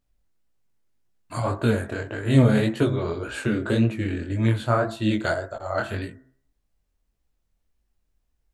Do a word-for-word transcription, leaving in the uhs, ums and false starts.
啊，对对对，因为这个是根据《黎明杀机》改的，而且